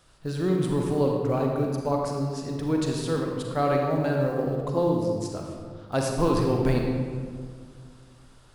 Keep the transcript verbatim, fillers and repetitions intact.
His rooms were full of dry goods boxes, into which his servant was crowding all manner of old clothes and stuff. I suppose he will paint